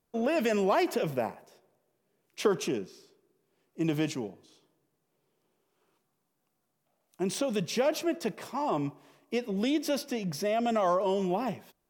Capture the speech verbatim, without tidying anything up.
live in light of that. Churches, individuals. And so the judgment to come, it leads us to examine our own life.